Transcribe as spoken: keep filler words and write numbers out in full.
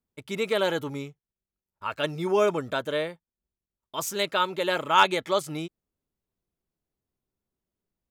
हें कितें केलां रे तुमी? हाका निवळ म्हणटात रे? असलें काम केल्यार राग येतलोच न्ही?